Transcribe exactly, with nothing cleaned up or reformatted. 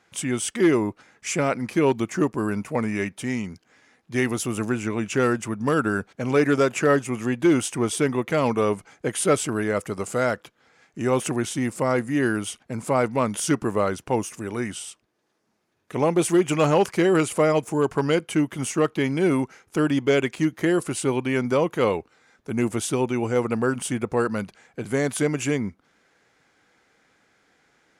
Siskiyou shot and killed the trooper in twenty eighteen. Davis was originally charged with murder, and later that charge was reduced to a single count of accessory after the fact. He also received five years and five months supervised post-release. Columbus Regional Healthcare has filed for a permit to construct a new thirty-bed acute care facility in Delco. The new facility will have an emergency department, advanced imaging,